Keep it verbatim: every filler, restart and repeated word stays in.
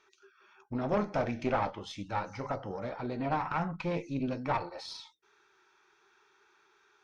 Una volta ritiratosi da giocatore, allenerà anche il Galles.